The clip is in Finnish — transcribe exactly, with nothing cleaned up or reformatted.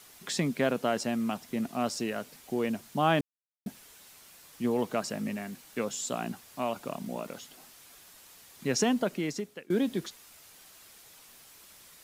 yksinkertaisemmatkin asiat kuin maineen julkaiseminen jossain alkaa muodostua. Ja sen takia sitten yritykset